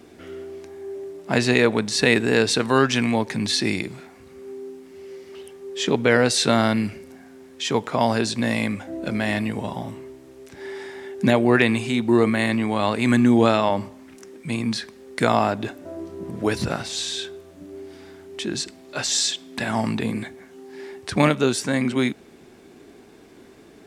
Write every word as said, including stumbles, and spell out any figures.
Isaiah would say this, a virgin will conceive. She'll bear a son. She'll call his name Emmanuel. And that word in Hebrew, Emmanuel, Emmanuel, means God with us, which is astounding. It's one of those things we